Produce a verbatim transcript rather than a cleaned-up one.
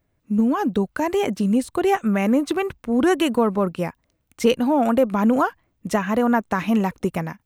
ᱱᱚᱶᱟ ᱫᱳᱠᱟᱱ ᱨᱮᱭᱟᱜ ᱡᱤᱱᱤᱥ ᱠᱚ ᱨᱮᱭᱟᱜ ᱢᱮᱹᱱᱮᱡᱢᱮᱱᱴ ᱯᱩᱨᱟᱹ ᱜᱮ ᱜᱚᱲᱵᱚᱲ ᱜᱮᱭᱟ ᱾ ᱪᱮᱫ ᱦᱚᱸ ᱚᱸᱰᱮ ᱵᱟᱹᱱᱩᱜᱼᱟ ᱡᱟᱦᱟᱸᱨᱮ ᱚᱱᱟ ᱛᱟᱦᱮᱱ ᱞᱟᱹᱠᱛᱤ ᱠᱟᱱᱟ ᱾